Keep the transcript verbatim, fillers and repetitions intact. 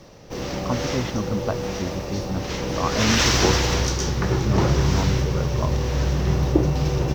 Computational complexities of these methods are only proportional to the original non-zero block.